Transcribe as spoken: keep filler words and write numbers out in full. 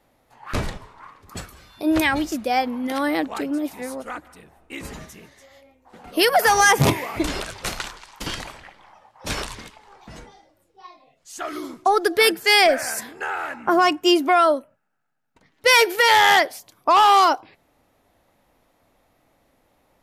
And now he's dead. Now I have to my favorite weapon. Isn't it? He was alive. Oh, the big fist. I like these, bro. Big fist. Oh.